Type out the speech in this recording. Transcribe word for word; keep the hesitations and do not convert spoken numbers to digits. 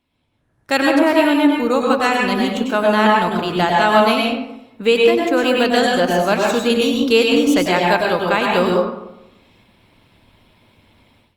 કર્મચારીઓને પૂરો પગાર નહીં ચૂકવનાર નોકરીદાતાઓને વેતન ચોરી બદલ દસ વર્ષ સુધીની કેદની સજા કરતો કાયદો